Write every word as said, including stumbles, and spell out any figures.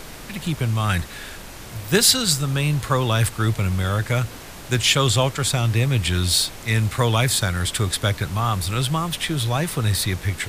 To keep in mind, this is the main pro-life group in America that shows ultrasound images in pro-life centers to expectant moms. And those moms choose life when they see a picture